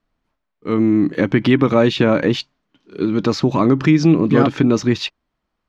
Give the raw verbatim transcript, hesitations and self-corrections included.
ähm, R P G-Bereich ja echt, wird das hoch angepriesen und ja. Leute finden das richtig.